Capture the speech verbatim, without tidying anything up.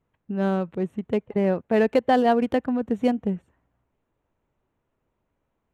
No, pues sí te creo. Pero ¿qué tal ahorita cómo te sientes?